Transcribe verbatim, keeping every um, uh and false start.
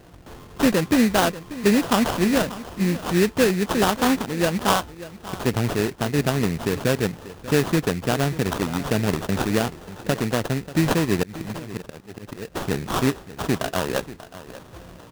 这种重大临床实验以及对于治疗方法的研发。这同时，反对党领袖肖顿对削减加班费的事宜向莫里森施压。他警告称，低收入人群的这些损失四百澳元。